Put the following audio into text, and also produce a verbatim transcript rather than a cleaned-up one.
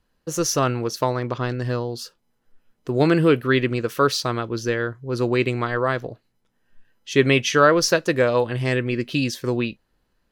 as the sun was falling behind the hills. The woman who had greeted me the first time I was there was awaiting my arrival. She had made sure I was set to go and handed me the keys for the week.